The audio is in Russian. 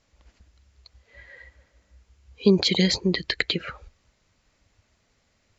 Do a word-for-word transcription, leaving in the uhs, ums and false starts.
интересный детектив